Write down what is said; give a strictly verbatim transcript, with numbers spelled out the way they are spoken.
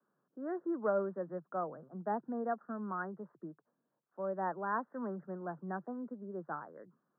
Here he rose as if going, and Beth made up her mind to speak, for that last arrangement left nothing to be desired.